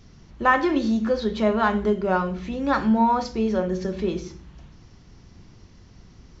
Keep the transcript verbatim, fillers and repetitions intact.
larger vehicles will travel underground freeing up more space on the surface